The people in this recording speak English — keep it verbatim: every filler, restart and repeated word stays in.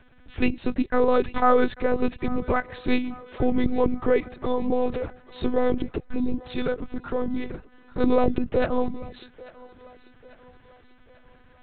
Fleets of the Allied powers gathered in the Black Sea, forming one great armada, surrounded the peninsula of the Crimea, and landed their armies.